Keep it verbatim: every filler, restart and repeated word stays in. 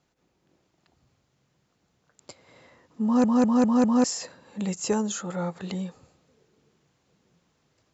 марс марс летят журавли.